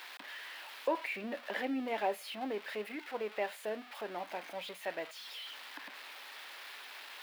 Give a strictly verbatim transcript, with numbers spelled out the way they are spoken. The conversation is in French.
Aucune rémunération n'est prévue pour les personnes prenant un congé sabbatique.